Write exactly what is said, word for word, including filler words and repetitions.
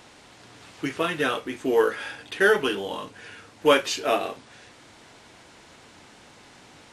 we find out before terribly long what uh,